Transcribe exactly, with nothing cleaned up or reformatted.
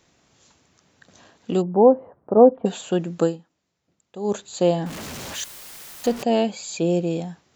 любовь против судьбы турция шестнадцатая серия